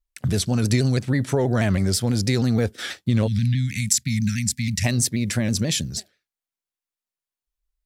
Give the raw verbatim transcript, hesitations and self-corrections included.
This one is dealing with reprogramming. This one is dealing with, you know, the new eight speed, nine speed, ten speed transmissions.